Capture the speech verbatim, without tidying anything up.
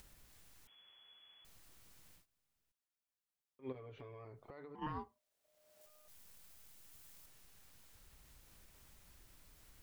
يلا يا باشا، أنا معاك في حاجة في دماغك.